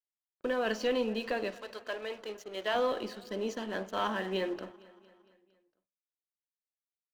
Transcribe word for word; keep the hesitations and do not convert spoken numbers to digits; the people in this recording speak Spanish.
Una versión indica que fue totalmente incinerado y sus cenizas lanzadas al viento.